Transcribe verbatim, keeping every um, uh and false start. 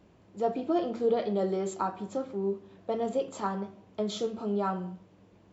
the people included in the list are Peter Fu Benedict Tan and Soon Peng Yam